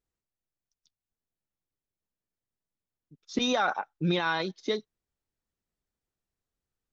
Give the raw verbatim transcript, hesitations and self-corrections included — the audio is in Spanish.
Sí, a- mira, hay, sí hay